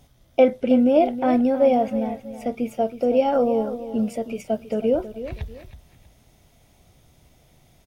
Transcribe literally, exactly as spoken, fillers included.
El primer año de Aznar, ¿satisfactoria o insatisfactorio?